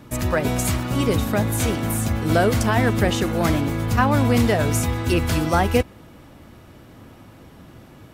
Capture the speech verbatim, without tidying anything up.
Brakes, heated front seats, low tire pressure warning, power windows. If you like it,